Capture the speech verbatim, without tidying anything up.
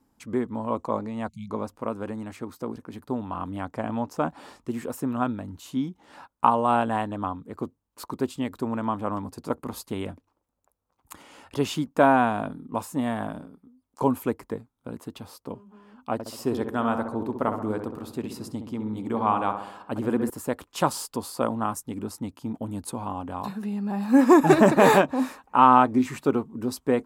by mohl kolegyně a kolegové z porad vedení našeho ústavu řekl, že k tomu mám nějaké emoce, teď už asi mnohem menší, ale ne, nemám. Jako skutečně k tomu nemám žádnou emoci, to tak prostě je. Řešíte vlastně konflikty velice často. Ať si řekneme takovou tu pravdu, je to prostě, když se s někým někdo hádá. A divili byste se, jak často se u nás někdo s někým o něco hádá. Víme. A když už to do, dospěje